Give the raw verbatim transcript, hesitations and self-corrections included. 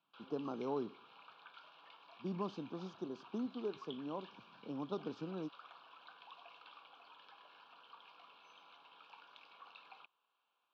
el tema de hoy. Vimos entonces que el Espíritu del Señor, en otras versiones,